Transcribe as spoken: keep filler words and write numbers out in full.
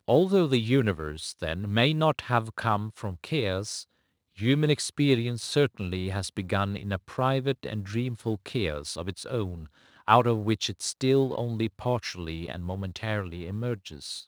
Although the universe, then, may not have come from chaos, human experience certainly has begun in a private and dreamful chaos of its own, out of which it still only partially and momentarily emerges.